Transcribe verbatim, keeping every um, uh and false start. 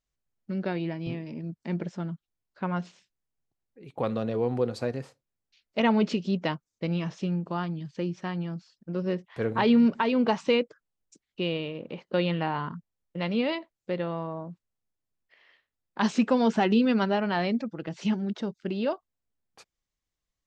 Nunca vi la nieve en, en persona, jamás. ¿Y cuando nevó en Buenos Aires? Era muy chiquita, tenía cinco años, seis años. Entonces, Pero, hay un, hay un cassette que estoy en la, en la nieve, pero así como salí me mandaron adentro porque hacía mucho frío